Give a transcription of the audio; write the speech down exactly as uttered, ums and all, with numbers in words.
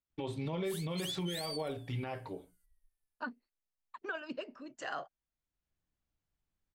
Pues no le, no le sube agua al tinaco. Ah, no lo había escuchado.